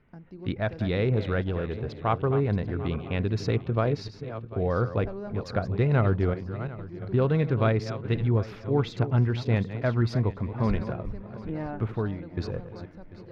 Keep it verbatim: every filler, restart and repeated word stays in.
the F D A has regulated this properly and that you're being handed a safe device, or like what Scott and Dana are doing, building a device that you are forced to understand every single component of before you use it.